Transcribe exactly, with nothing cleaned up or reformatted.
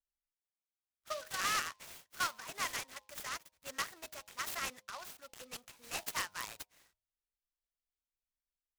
Hurra! Frau Weinerlein hat gesagt, wir machen mit der Klasse einen Ausflug in den Kletterwald.